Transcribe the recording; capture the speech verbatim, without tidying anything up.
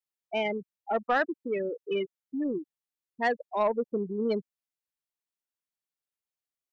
And our barbecue is huge, has all the convenience.